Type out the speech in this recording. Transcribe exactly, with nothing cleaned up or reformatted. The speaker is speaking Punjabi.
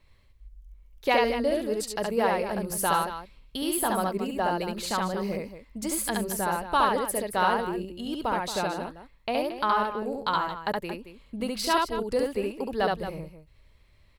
ਕੈਲੰਡਰ ਵਿੱਚ ਅਧਿਆਇ ਅਨੁਸਾਰ ਈ ਸਮੱਗਰੀ ਦਾ ਲਿੰਕ ਸ਼ਾਮਲ ਹੈ, ਜਿਸ ਅਨੁਸਾਰ ਭਾਰਤ ਸਰਕਾਰ ਦੇ ਈ ਪਾਠਸ਼ਾਲਾ, ਐੱਨ ਆਰ ਓ ਆਰ ਅਤੇ ਦੀਕਸ਼ਾ ਪੋਰਟਲ ਤੇ ਉਪਲਬਧ ਹੈ।